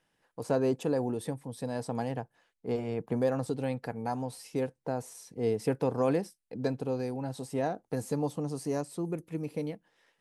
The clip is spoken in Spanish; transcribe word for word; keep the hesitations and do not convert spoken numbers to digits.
O sea, de hecho, la evolución funciona de esa manera. Eh, primero nosotros encarnamos ciertas, eh, ciertos roles dentro de una sociedad. Pensemos una sociedad súper primigenia